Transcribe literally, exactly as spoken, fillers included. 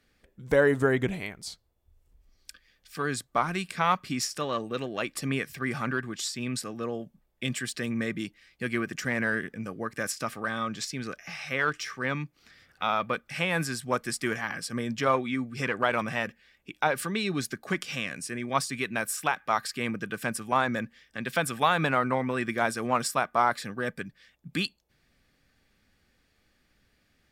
Very, very good hands. For his body comp, he's still a little light to me at three hundred, which seems a little interesting. Maybe he'll get with the trainer and they'll work that stuff around. Just seems a hair trim. Uh, but hands is what this dude has. I mean, Joe, you hit it right on the head. He, uh, for me, it was the quick hands, and he wants to get in that slap box game with the defensive linemen. And defensive linemen are normally the guys that want to slap box and rip and beat